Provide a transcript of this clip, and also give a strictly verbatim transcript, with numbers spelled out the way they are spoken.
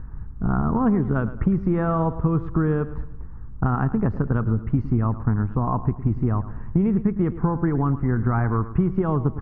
Uh, well, here's a P C L, PostScript. Uh, I think I set that up as a P C L printer, so I'll pick P C L. You need to pick the appropriate one for your driver. P C L is the